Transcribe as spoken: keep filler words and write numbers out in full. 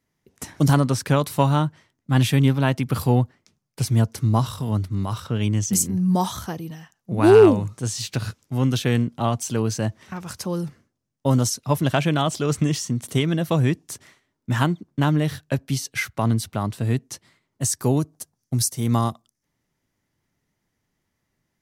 Und habt ihr das gehört vorher? Wir haben eine schöne Überleitung bekommen, dass wir die Macher und Macherinnen sind. Wir sind Macherinnen. Wow, uh. das ist doch wunderschön anzuhören. Einfach toll. Und was hoffentlich auch schön anzuhören ist, sind die Themen von heute. Wir haben nämlich etwas Spannendes geplant für heute. Es geht um das Thema